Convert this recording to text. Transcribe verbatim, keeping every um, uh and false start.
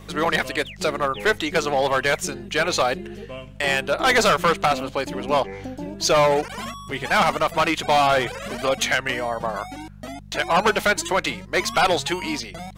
because we only have to get seven hundred fifty because of all of our deaths in Genocide, and uh, I guess our first pacifist playthrough as well. So we can now have enough money to buy the Temmie armor. Te armor defense twenty makes battles too easy.